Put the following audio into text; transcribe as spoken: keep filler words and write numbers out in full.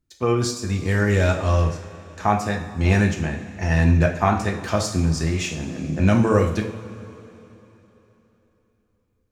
exposed to the area of content management and uh, content customization and a number of different